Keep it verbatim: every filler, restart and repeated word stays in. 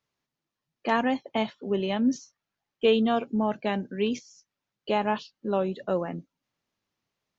Gareth F Williams, Gaynor Morgan Rhys, Gerallt Lloyd Owen.